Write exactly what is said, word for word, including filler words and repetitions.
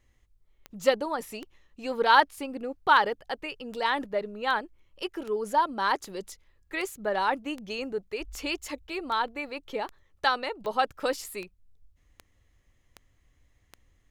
ਜਦੋਂ ਅਸੀਂ ਯੁਵਰਾਜ ਸਿੰਘ ਨੂੰ ਭਾਰਤ ਅਤੇ ਇੰਗਲੈਂਡ ਦਰਮਿਆਨ ਇੱਕ ਰੋਜ਼ਾ ਮੈਚ ਵਿੱਚ ਕ੍ਰਿਸ ਬਰਾਡ ਦੀ ਗੇਂਦ ਉੱਤੇ ਛੇ ਛੱਕੇ ਮਾਰਦੇ ਵੇਖਿਆ ਤਾਂ ਮੈਂ ਬਹੁਤ ਖੁਸ਼ ਸੀ।